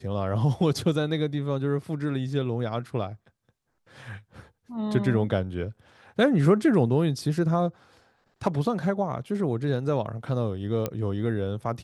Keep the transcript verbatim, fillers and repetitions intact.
行了，然后我就在那个地方就是复制了一些龙牙出来，就这种嗯感觉。但是你说这种东西，其实它它不算开挂，就是我之前在网上看到有一个有一个人发帖